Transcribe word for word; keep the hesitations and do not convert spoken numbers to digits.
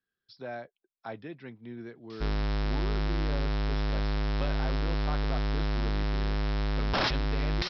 that I did drink knew that were worthy of discussion. But I will talk about this worthy beer from Jim Dandy.